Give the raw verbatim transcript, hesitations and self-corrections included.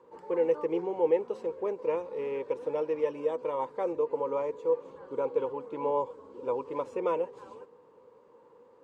Bueno, en este mismo momento se encuentra eh, personal de vialidad trabajando, como lo ha hecho durante los últimos, las últimas semanas,